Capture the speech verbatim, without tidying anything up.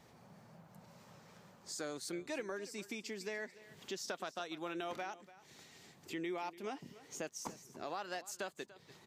So some good emergency features there, just stuff I thought you'd want to know about with your new Optima. That's a lot of that stuff that